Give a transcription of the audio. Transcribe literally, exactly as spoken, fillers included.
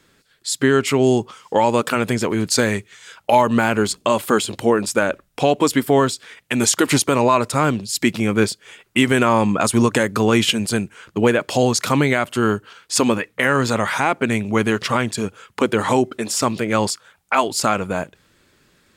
spiritual, or all the kind of things that we would say are matters of first importance that Paul puts before us. And the scripture spent a lot of time speaking of this, even um, as we look at Galatians and the way that Paul is coming after some of the errors that are happening where they're trying to put their hope in something else outside of that.